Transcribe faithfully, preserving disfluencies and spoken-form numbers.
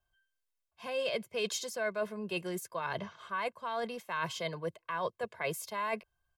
Hey, it's Paige DeSorbo from Giggly Squad. High quality fashion without the price tag.